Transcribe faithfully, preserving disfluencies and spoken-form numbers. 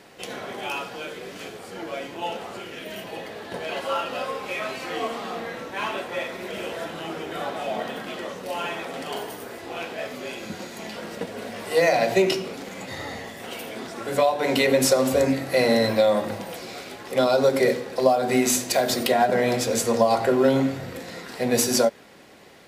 Yeah, I think we've all been given something, and um, you know, I look at a lot of these types of gatherings as the locker room, and this is our